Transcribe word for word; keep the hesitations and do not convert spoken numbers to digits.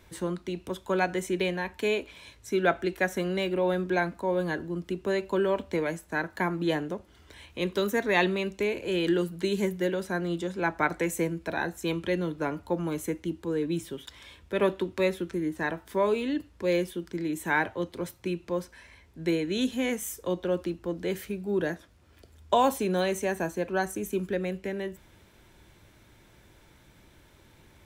Son tipos colas de sirena que si lo aplicas en negro o en blanco o en algún tipo de color te va a estar cambiando. Entonces realmente eh, los dijes de los anillos, la parte central, siempre nos dan como ese tipo de visos. Pero tú puedes utilizar foil, puedes utilizar otros tipos de dijes, otro tipo de figuras. O si no deseas hacerlo así, simplemente en el